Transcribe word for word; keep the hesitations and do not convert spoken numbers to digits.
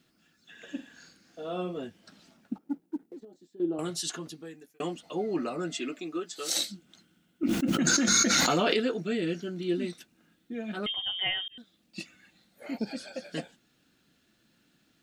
Oh, man. It's nice to see Lawrence has come to be in the films. Oh, Lawrence, you're looking good, sir. I like your little beard under your lip. Yeah.